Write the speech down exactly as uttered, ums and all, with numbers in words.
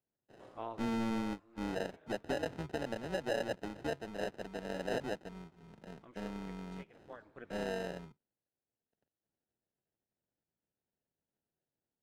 아, I'm sure we can take it apart and put it back.